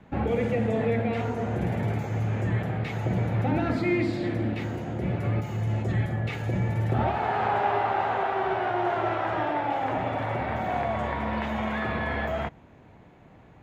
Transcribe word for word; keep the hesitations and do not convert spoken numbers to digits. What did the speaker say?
Dorike Doreka, Tanasish.